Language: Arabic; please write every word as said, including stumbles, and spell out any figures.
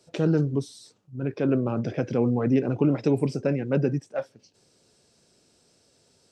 اتكلم بص، عمال اتكلم مع الدكاتره والمعيدين، انا كل ما محتاجه فرصه تانية الماده دي تتقفل.